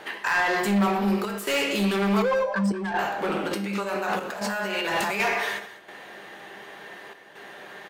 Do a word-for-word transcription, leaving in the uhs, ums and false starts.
al gym vamos en coche y no me muevo casi nada. Bueno, lo típico de andar por casa, de la tarea.